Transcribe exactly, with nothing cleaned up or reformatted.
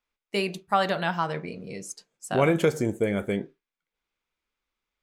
they probably don't know how they're being used. So one interesting thing, I think,